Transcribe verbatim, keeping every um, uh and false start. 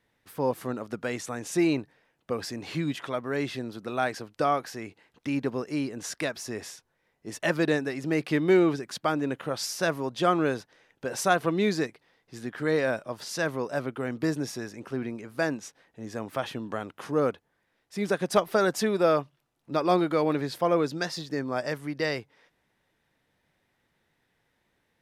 forefront of the bassline scene, boasting huge collaborations with the likes of Darksea, D E E and Skepsis. It's evident that he's making moves, expanding across several genres, but aside from music, he's the creator of several ever-growing businesses, including events and his own fashion brand, Crud. Seems like a top fella too, though. Not long ago, one of his followers messaged him like every day,